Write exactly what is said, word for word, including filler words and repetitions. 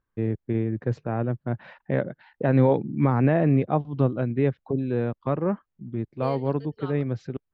في في كأس العالم. فهي يعني هو معناه ان افضل أندية في كل قارة هي بيطلعوا اللي برضو كده بتطلع. يمثلوا